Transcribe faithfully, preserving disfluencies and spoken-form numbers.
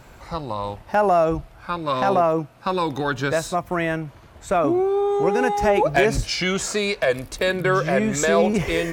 Hello. Hello. Hello. Hello. Hello, gorgeous. That's my friend. So, Ooh, we're going to take this. And juicy and tender juicy. and melt in.